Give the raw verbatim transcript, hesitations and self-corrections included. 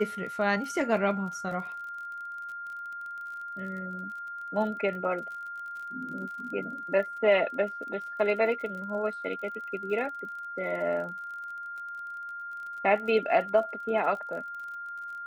تفرق، فنفسي اجربها الصراحة. إمم، ممكن برضه، ممكن جدًا، بس بس بس خلّي بالِك إن هو الشركات الكبيرة بت ساعات بيبقى الضغط فيها أكتر.